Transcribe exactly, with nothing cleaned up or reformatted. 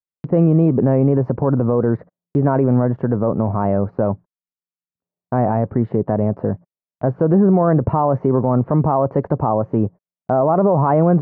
thing you need, but no, you need the support of the voters. He's not even registered to vote in Ohio, so I, I appreciate that answer. Uh, so this is more into policy. We're going from politics to policy. Uh, a lot of Ohioans